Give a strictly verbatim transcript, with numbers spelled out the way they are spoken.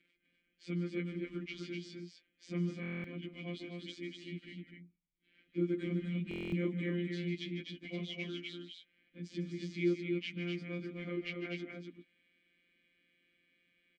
Some of them were purchases, some of them on deposit for safekeeping. Though the company gave no guarantee to each depositors, and simply steal each man's leather pouch as it was.